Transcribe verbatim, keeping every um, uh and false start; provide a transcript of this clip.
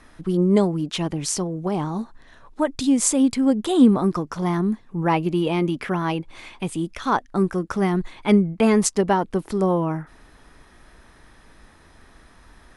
We know each other so well. What do you say to a game, Uncle Clem?" Raggedy Andy cried as he caught Uncle Clem and danced about the floor.